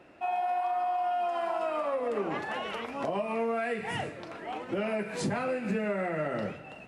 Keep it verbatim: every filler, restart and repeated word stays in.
All right, the challenger